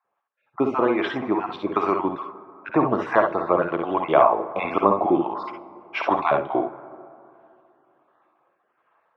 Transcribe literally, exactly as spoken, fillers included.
Das areias cintilantes de Bazaruto até uma certa varanda colonial em Vilanculos, escutando-o.